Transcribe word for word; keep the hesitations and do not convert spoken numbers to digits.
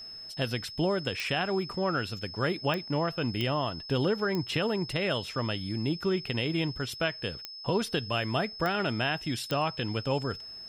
has explored the shadowy corners of the Great White North and beyond, delivering chilling tales from a uniquely Canadian perspective. Hosted by Mike Brown and Matthew Stockton with over